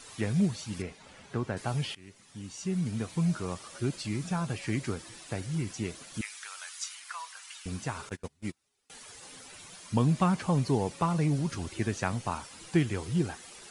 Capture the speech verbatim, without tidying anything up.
人物系列都在当时以鲜明的风格和绝佳的水准，在业界赢得了极高的评价和荣誉。萌发创作芭蕾舞主题的想法，对柳毅来